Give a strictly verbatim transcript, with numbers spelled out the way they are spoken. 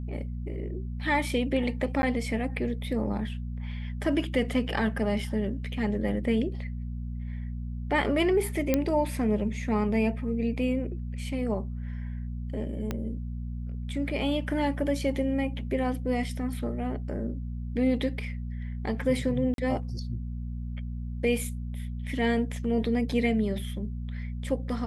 E, e, Her şeyi birlikte paylaşarak yürütüyorlar. Tabii ki de tek arkadaşları kendileri değil. Ben benim istediğim de o sanırım şu anda yapabildiğim şey o. E, Çünkü en yakın arkadaş edinmek biraz bu yaştan sonra e, büyüdük. Arkadaş olunca Haklısın. best friend moduna giremiyorsun. Çok daha